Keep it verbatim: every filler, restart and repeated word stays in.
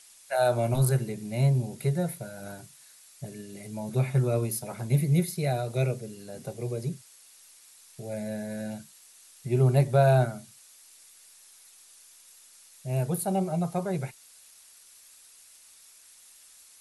مناظر لبنان وكده، فالموضوع حلو أوي صراحة. نف- نفسي أجرب التجربة دي. ويقولوا هناك بقى. آه، بص، أنا أنا طبعي